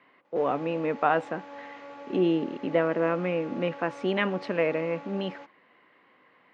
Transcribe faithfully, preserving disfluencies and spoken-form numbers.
o a mí me pasa. Y, y la verdad me, me fascina mucho leer, es mi